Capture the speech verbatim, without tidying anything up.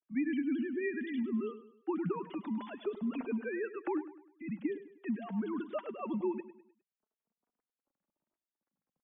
വിരലുകളിലെ വേദനയിൽ നിന്ന് ഒരു ഡോക്ടർക്കും ആശ്വാസം നൽകാൻ കഴിയാത്തപ്പോൾ എനിക്ക് എന്റെ അമ്മയോട് സഹതാപം തോന്നി.